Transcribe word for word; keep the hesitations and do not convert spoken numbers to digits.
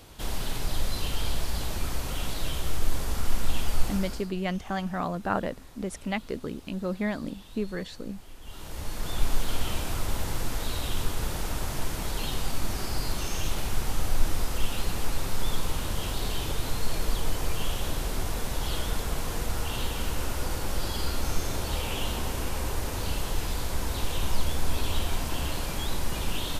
And Mitya began telling her all about it, disconnectedly, incoherently, feverishly.